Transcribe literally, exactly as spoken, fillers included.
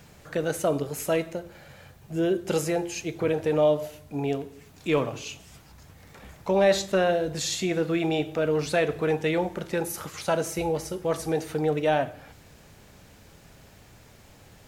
arrecadação de receita de trezentos e quarenta e nove mil euros. Com esta descida do I M I para os zero vírgula quarenta e um, pretende-se reforçar assim o orçamento familiar